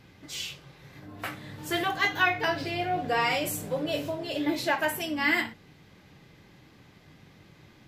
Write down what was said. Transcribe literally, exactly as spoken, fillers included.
So look at our kaldero guys. Bungi-bungi na siya kasi nga